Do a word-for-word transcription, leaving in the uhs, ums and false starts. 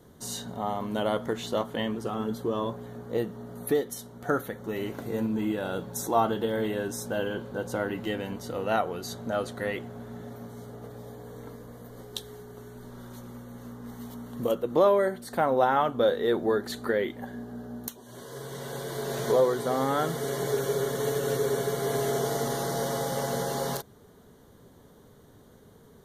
um, that I purchased off Amazon as well. It fits perfectly in the uh, slotted areas that are, that's already given, so that was that was great. But the blower, it's kind of loud, but it works great. Blower's on.